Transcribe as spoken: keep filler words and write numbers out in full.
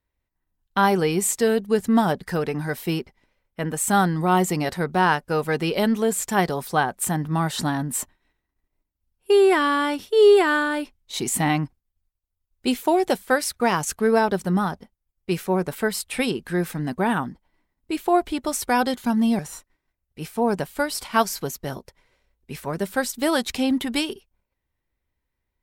Eileen stood with mud coating her feet, and the sun rising at her back over the endless tidal flats and marshlands. "Hee-I, hee-I," she sang. Before the first grass grew out of the mud, before the first tree grew from the ground, before people sprouted from the earth, before the first house was built, before the first village came to be.